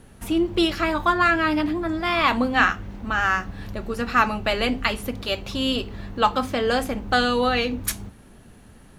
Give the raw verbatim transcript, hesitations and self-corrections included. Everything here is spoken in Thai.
สิ้นปีใครเขาก็ลางานกันทั้งนั้นแหละมึงอะมาเดี๋ยวกูจะพามึงไปเล่นไอซ์สเก็ตที่ Rockefeller Center เว้ย